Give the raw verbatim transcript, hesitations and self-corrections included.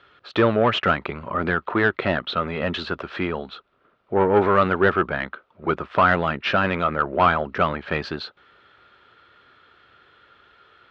Still more striking are their queer camps on the edges of the fields, or over on the riverbank, with the firelight shining on their wild, jolly faces.